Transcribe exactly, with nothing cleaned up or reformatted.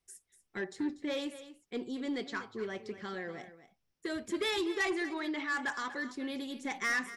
our toothpaste, and even the chalk we like to color with. So today you guys are going to have the opportunity to ask